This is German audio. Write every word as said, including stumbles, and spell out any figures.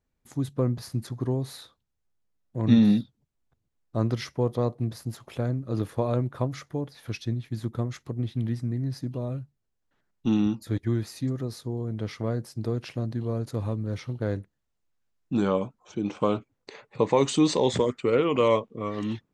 Fußball ein bisschen zu groß Mhm. und andere Sportarten ein bisschen zu klein. Also vor allem Kampfsport. Ich verstehe nicht, wieso Kampfsport nicht ein Riesending ist überall. Mhm. So U F C oder so in der Schweiz, in Deutschland, überall zu haben, wäre schon geil. Ja, auf jeden Fall. Verfolgst du es auch so aktuell oder? Ähm,